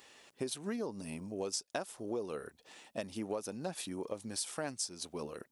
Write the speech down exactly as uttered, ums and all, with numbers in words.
His real name was F. Willard, and he was a nephew of Miss Frances Willard.